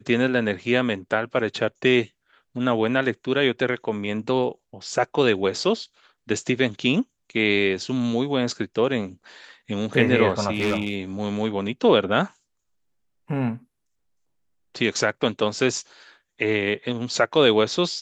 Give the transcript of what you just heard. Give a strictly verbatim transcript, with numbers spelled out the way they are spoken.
tienes la energía mental para echarte una buena lectura, yo te recomiendo Saco de Huesos de Stephen King, que es un muy buen escritor en, en un Sí, sí, género es conocido. así muy, muy bonito, ¿verdad? Mm. Sí, exacto. Entonces, eh, en un Saco de Huesos